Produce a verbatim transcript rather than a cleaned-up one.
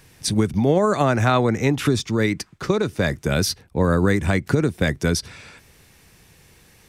With more on how an interest rate could affect us, or a rate hike could affect us.